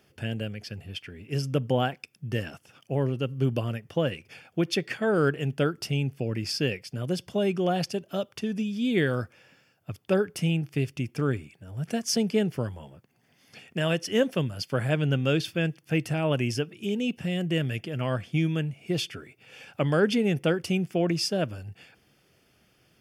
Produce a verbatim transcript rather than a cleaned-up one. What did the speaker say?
pandemics in history is the Black Death, or the bubonic plague, which occurred in thirteen forty-six. Now, this plague lasted up to the year of thirteen fifty-three. Now, let that sink in for a moment. Now, it's infamous for having the most fatalities of any pandemic in our human history. Emerging in thirteen forty-seven,